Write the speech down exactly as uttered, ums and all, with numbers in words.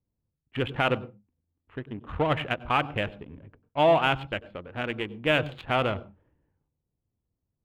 just how to freaking crush at podcasting, like all aspects of it, how to get guests, how to